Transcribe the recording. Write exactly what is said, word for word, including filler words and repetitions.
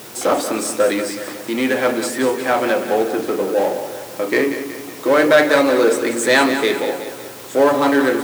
substance studies, you need to have the steel cabinet bolted to the wall. Okay? Going back down the list, exam table, four hundred